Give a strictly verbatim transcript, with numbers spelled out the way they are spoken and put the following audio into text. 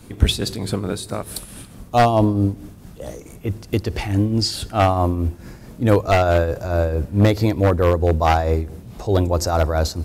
persisting some of this stuff? Um, it, it depends. Um, you know, uh, uh, making it more durable by pulling what's out of our S M